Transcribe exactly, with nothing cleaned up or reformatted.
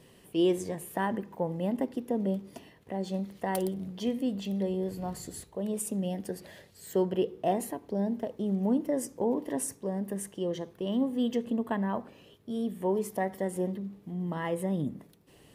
Fez, já sabe, comenta aqui também para a gente estar tá aí dividindo aí os nossos conhecimentos sobre essa planta e muitas outras plantas que eu já tenho vídeo aqui no canal e vou estar trazendo mais ainda.